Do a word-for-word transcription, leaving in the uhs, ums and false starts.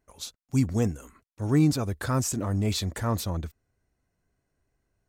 we win them. Marines are the constant our nation counts on to